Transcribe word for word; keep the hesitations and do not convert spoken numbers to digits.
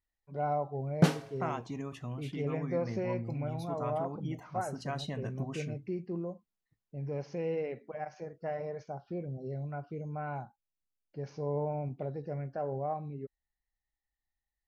bravo con él, que, 大激流城 y 是一 que 个 él 位于美国 entonces, 明 como es un 尼苏达 abogado 州伊 como 塔斯 falso, 加 ¿no? 县 Que 的 no 都 tiene 市。 título, entonces puede hacer caer esa firma, y es una firma que son prácticamente abogados millonarios.